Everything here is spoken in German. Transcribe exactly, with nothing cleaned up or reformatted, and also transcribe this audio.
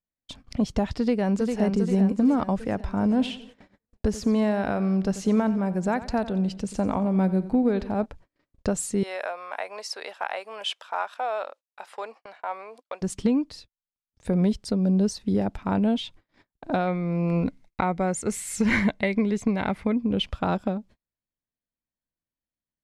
Ich dachte die ganze die Zeit, ganze, die singen immer auf Japanisch, bis mir ähm, das jemand mal gesagt hat und ich das dann auch nochmal gegoogelt habe, dass sie ähm, eigentlich so ihre eigene Sprache erfunden haben. Und es klingt für mich zumindest wie Japanisch, ähm, aber es ist eigentlich eine erfundene Sprache.